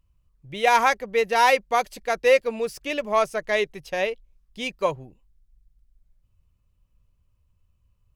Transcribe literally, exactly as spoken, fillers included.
बियाहक बेजाय पक्ष कतेक मुश्किल भऽ सकैत छै की कहू।